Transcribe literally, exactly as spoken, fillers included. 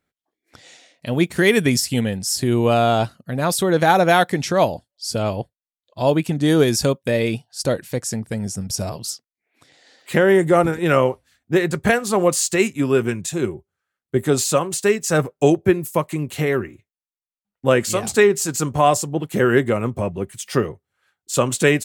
And we created these humans who uh, are now sort of out of our control. So all we can do is hope they start fixing things themselves. Carry a gun, you know, it depends on what state you live in too, because some states have open fucking carry. Like some yeah. states, it's impossible to carry a gun in public. It's true. Some states